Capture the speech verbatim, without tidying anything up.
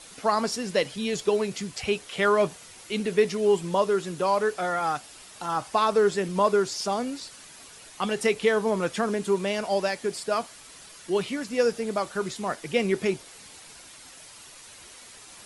promises that he is going to take care of individuals, mothers and daughters, or uh, uh, fathers and mothers' sons. I'm going to take care of them. I'm going to turn them into a man, all that good stuff. Well, here's the other thing about Kirby Smart. Again, you're paid